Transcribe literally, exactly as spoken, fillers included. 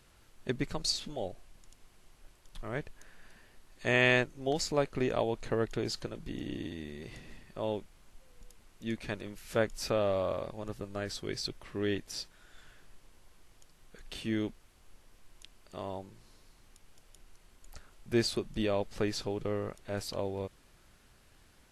it becomes small. Alright, and most likely our character is gonna be, oh, you can in fact, uh, one of the nice ways to create a cube, um, this would be our placeholder as our